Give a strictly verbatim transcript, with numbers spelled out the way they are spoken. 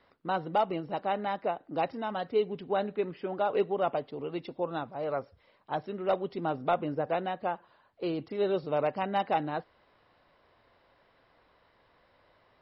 mazimbabweans akanaka ngatinamatei kuti kuwanikwe mushonga wekurapa chirwere checoronavirus. Asi ndoda kuti mazimbabweans akanaka e, tive rezuva rakanaka nhasi.